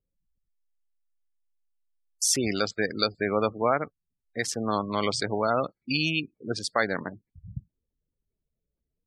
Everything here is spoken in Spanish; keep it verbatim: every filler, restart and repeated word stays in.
Sí, los de los de God of War, ese no, no los he jugado. Y los Spider-Man.